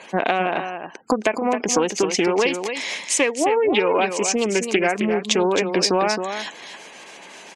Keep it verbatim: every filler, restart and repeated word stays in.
a contar cómo empezó esto el Zero Waste. Según yo, así sin investigar mucho, empezó a